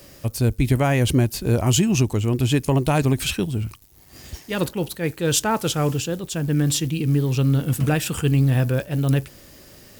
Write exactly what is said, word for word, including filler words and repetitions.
Dat uh, Pieter Wijers met uh, asielzoekers, want er zit wel een duidelijk verschil tussen. Ja, dat klopt. Kijk, uh, statushouders, hè, dat zijn de mensen die inmiddels een, een verblijfsvergunning hebben. En dan heb je